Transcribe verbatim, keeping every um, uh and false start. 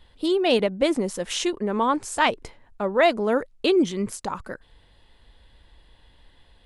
He made a business of shooting 'em on sight, a reg'lar Injun stalker.